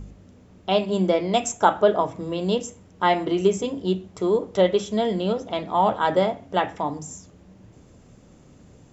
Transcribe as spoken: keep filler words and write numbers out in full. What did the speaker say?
and in the next couple of minutes I'm releasing it to traditional news and all other platforms